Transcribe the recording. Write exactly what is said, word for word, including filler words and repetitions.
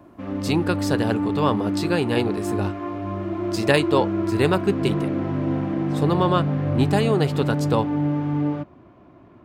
人格者であることは間違いないのですが、時代とずれまくっていて、そのまま似たような人たちと